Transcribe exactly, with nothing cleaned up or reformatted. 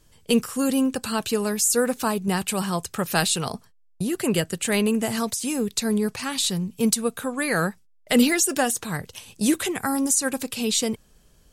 including the popular Certified Natural Health Professional. You can get the training that helps you turn your passion into a career. And here's the best part. You can earn the certification